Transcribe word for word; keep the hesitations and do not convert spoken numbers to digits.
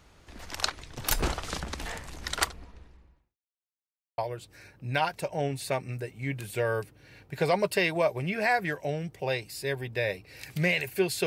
Not to own something that you deserve. Because I'm going to tell you what, when you have your own place every day, man, it feels so